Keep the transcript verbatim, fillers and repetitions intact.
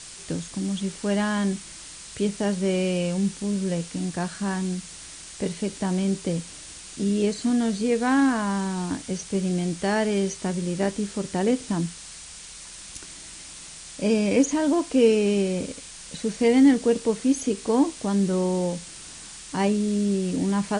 como si fueran piezas de un puzzle que encajan perfectamente, y eso nos lleva a experimentar estabilidad y fortaleza. Eh, es algo que sucede en el cuerpo físico cuando hay una falta